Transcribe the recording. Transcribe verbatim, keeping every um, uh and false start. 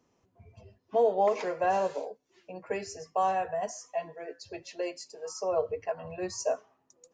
More water available increases biomass and roots, which leads to the soil becoming looser.